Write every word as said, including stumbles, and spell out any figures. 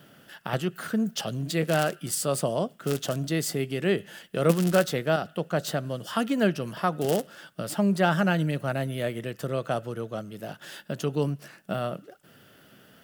아주 큰 전제가 있어서 그 전제 세 개를 여러분과 제가 똑같이 한번 확인을 좀 하고 성자 하나님에 관한 이야기를 들어가 보려고 합니다. 조금 어,